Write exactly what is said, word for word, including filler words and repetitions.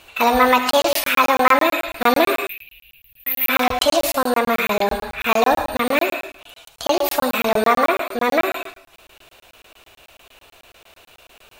Halo Mama Tilf, halo Mama, Mama. Halo Telepon Mama, halo, halo Mama. Telepon, halo Mama, Mama.